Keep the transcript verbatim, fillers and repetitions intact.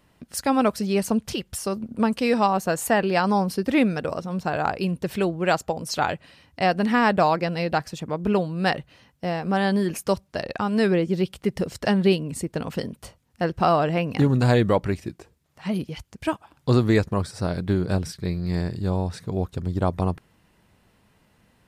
ska man också ge som tips. Så man kan ju ha så här, sälja annonsutrymme då, som så här, inte Flora sponsrar. Eh, den här dagen är det dags att köpa blommor. Eh, Maria Nilsdotter, ja, nu är det riktigt tufft. En ring sitter nog fint. Eller ett par örhängen. Jo, men det här är bra på riktigt. Det här är jättebra. Och så vet man också så här, du älskling, jag ska åka med grabbarna.